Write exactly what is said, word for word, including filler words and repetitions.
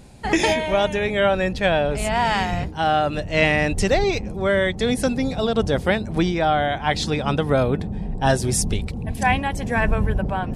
while doing our own intros. Yeah. Um, and today we're doing something a little different. We are actually on the road as we speak. I'm trying not to drive over the bumps.